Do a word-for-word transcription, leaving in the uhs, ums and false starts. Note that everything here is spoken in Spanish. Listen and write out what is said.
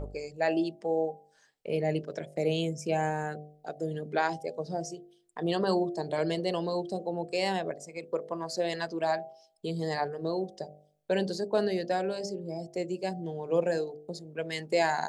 lo que es la lipo, eh, la lipotransferencia, abdominoplastia, cosas así. A mí no me gustan, realmente no me gustan cómo queda, me parece que el cuerpo no se ve natural y en general no me gusta. Pero entonces cuando yo te hablo de cirugías estéticas no lo reduzco simplemente a